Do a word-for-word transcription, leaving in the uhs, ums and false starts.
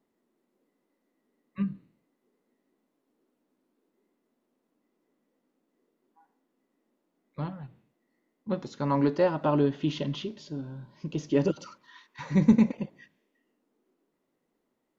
Mmh. Ouais, ouais. Ouais, parce qu'en Angleterre, à part le fish and chips, euh, qu'est-ce qu'il y a d'autre?